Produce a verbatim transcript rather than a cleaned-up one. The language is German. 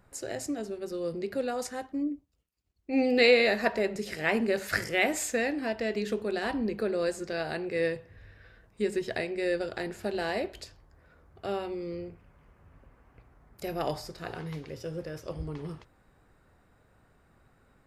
zu essen, also wenn wir so Nikolaus hatten. Nee, hat er in sich reingefressen, hat er die Schokoladen-Nikoläuse da ange, hier sich einge, einverleibt. Ähm, Der war auch total anhänglich, also der ist auch immer nur